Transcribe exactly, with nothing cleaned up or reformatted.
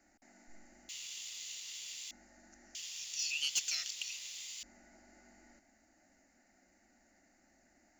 Пополнить карту.